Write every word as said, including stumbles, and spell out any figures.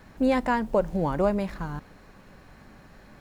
มีอาการปวดหัวด้วยไหมคะ